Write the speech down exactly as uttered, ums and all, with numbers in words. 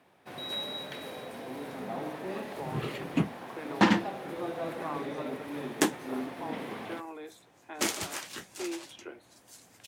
journalist and